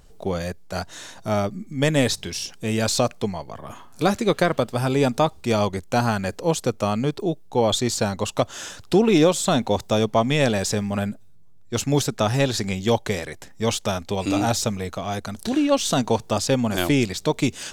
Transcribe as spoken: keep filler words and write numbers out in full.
joukkue, että ää, menestys ei jää sattumanvaraan. Lähtikö Kärpät vähän liian takki auki tähän, että ostetaan nyt ukkoa sisään, koska tuli jossain kohtaa jopa mieleen semmoinen, jos muistetaan Helsingin Jokerit jostain tuolta mm. S M-liigan aikana, tuli jossain kohtaa semmoinen Joo. fiilis. Toki